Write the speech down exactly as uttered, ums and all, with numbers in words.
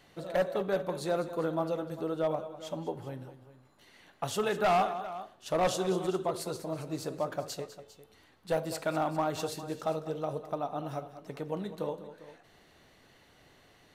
এত ব্যাপক জিয়ারত করে মাজারের ভিতরে যাওয়া সম্ভব হয় না। আসলে এটা সরাসরি হুজুর পাক সাল্লাল্লাহু আলাইহি ওয়াসাল্লামের হাদিসে পাক আছে, যে হাদিস কানা মা আয়েশা সিদ্দিকা রাদিয়াল্লাহু তাআলা আনহা থেকে বর্ণিত,